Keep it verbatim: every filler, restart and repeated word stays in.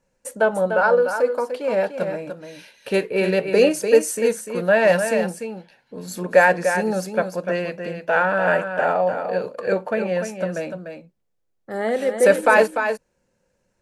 Esse da Da mandala eu sei mandala eu qual sei que qual é que é também, também, que que ele é ele bem é bem específico, específico, né? né? Assim, Assim, os os lugarzinhos para lugarzinhos para poder poder pintar e pintar e tal. Eu, tal. eu Eu, eu conheço conheço também. também. É, ele é Você bem. faz, faz